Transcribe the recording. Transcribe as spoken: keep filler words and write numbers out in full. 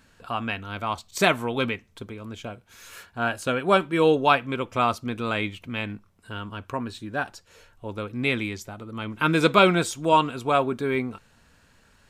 are men. I've asked several women to be on the show. Uh, so it won't be all white, middle-class, middle-aged men. Um, I promise you that, although it nearly is that at the moment. And there's a bonus one as well. We're doing